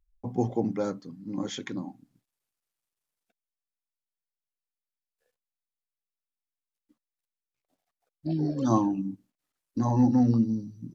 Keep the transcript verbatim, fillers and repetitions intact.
por completo. Não acho que não. Não, não, não, não,